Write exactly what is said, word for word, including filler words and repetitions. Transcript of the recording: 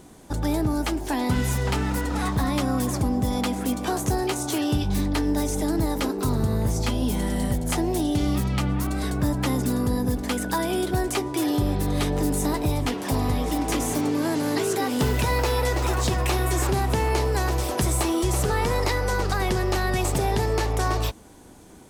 We're more than friends. I always wondered if we passed on the street, and I still never asked you yet to meet. But there's no other place I'd want to be than sat here replying to someone on a screen. I think I need a picture, cause it's never enough to see you smiling in my mind when I lay still in the dark.